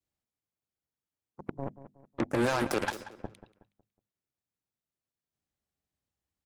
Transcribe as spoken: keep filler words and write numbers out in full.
Te veo aventuras.